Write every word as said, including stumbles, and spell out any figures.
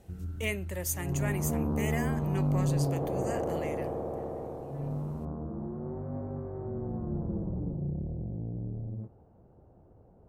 Entre Sant Joan i Sant Pere no poses batuda a l'era.